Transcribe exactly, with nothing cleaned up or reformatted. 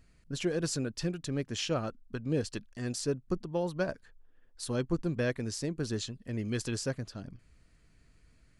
Mister Edison attempted to make the shot, but missed it and said, "Put the balls back." So I put them back in the same position, and he missed it a second time.